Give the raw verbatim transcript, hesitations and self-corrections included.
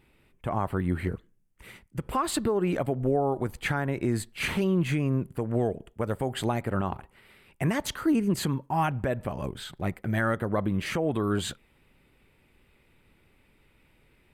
to offer you here. The possibility of a war with China is changing the world, whether folks like it or not. And that's creating some odd bedfellows, like America rubbing shoulders